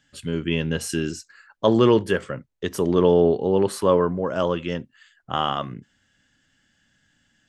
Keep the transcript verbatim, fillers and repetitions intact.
movie, and this is a little different. It's a little a little slower, more elegant. Um,